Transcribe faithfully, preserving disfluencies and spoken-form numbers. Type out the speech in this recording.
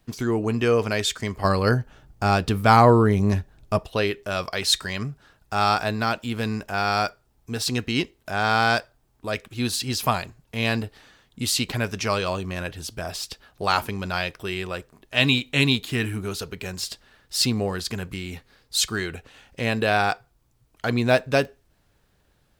through a window of an ice cream parlor, uh, devouring a plate of ice cream, uh, and not even uh, missing a beat. Uh, like he was, he's fine. And you see kind of the Jolly Ollie man at his best, laughing maniacally. Like any any kid who goes up against Seymour is going to be screwed. And uh, I mean that that